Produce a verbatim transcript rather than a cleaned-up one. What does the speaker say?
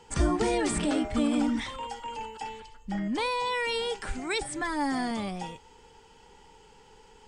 So we're escaping. Merry Christmas!